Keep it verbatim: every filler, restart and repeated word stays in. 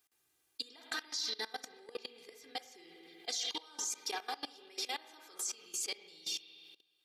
Ilaq arrac-nneɣ ad mwalin d atmaten, acku azekka ala gma-k ara tafeḍ s idisan-ik.